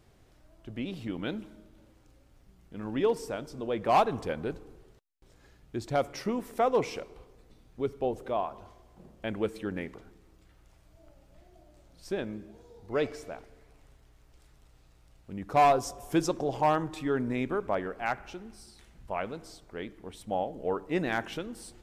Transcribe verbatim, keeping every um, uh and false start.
to be human, in a real sense, in the way God intended, is to have true fellowship with both God and with your neighbor. Sin breaks that. When you cause physical harm to your neighbor by your actions, violence, great or small, or inactions,